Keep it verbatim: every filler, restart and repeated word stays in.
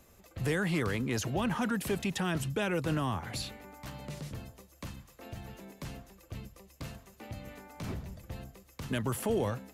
Their hearing is one hundred fifty times better than ours. Number four.